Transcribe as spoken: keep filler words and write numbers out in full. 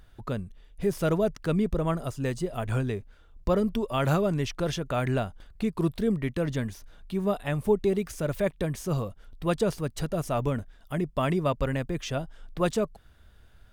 token हे सर्वात कमी प्रमाण असल्याचे आढळले, परंतु आढावा निष्कर्ष काढला की कृत्रिम डिटर्जंट्स किंवा ॲम्फोटेरिक सर्फॅक्टंट्ससह त्वचा स्वच्छता साबण आणि पाणी वापरण्यापेक्षा त्वचा